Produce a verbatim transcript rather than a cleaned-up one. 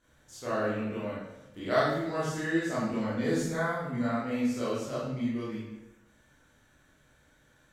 started doing, you gotta be more serious. I'm doing this now, you know what I mean? So it's helping me really